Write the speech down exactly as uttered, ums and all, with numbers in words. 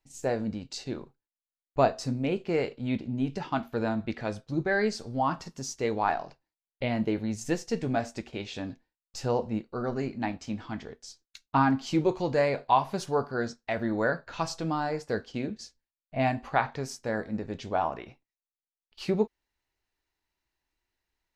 seventy-two. But to make it, you'd need to hunt for them because blueberries wanted to stay wild, and they resisted domestication till the early nineteen hundreds. On Cubicle Day, office workers everywhere customized their cubes and practiced their individuality. Cubicle